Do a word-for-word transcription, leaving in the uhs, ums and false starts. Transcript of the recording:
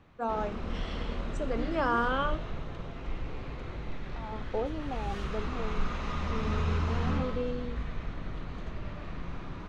Rồi, sao đỉnh nhờ? Ờ, ủa nhưng mà bình thường, ừm, ba hay đi